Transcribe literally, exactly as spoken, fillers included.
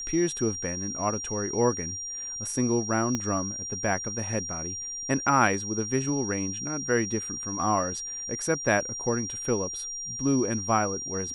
appears to have been an auditory organ, a single round drum at the back of the head body, and eyes with a visual range not very different from ours, except that, according to Phillips, blue and violet were his